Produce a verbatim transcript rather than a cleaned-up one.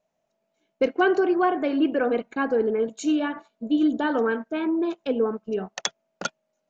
Per quanto riguarda il libero mercato dell'energia, Vilda lo mantenne e lo ampliò.